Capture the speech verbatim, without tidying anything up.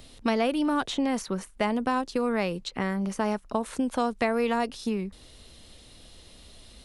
My lady Marchioness was then about your age, and as I have often thought very like you.